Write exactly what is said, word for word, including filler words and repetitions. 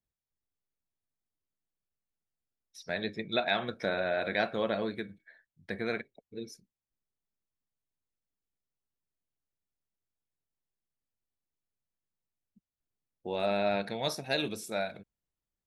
اسماعيل ياسين؟ لا يا عم، انت رجعت ورا قوي كده. انت كده رجعت لسه. وكان ممثل حلو بس.